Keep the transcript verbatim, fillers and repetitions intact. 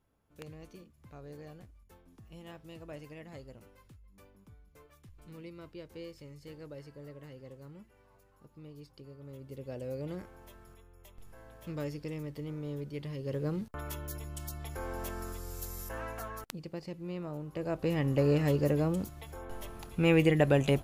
පේනවා ඇති පව එක යන. එහෙනම් අපි මේක බයිසිකලයට හයි කරමු. මුලින්ම අපි අපේ සෙන්සර් එක බයිසිකල් එකට හයි කරගමු. අපි මේ ස්ටික් එක මේ විදිහට ගලවගෙන බයිසිකලේ මෙතනින් මේ විදිහට හයි කරගමු. ඊට පස්සේ අපි මේ මවුන්ට් එක අපේ හැන්ඩ් එකේ හයි කරගමු. මේ විදිහට ඩබල් ටේප්